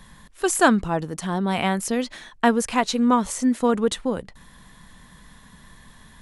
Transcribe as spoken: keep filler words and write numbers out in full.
For some part of the time, I answered, I was catching moths in Fordwitch Wood.